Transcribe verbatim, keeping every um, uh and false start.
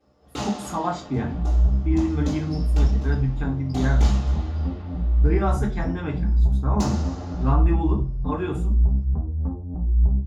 Çok salaş bir yer. Bir böyle yirmi otuz metrekare dükkan gibi bir yer. Dayı aslında kendine mekan açmış, tamam mı? Randevulu arıyorsun.